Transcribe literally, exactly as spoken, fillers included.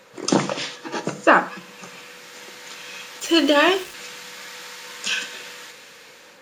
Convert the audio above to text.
So, today,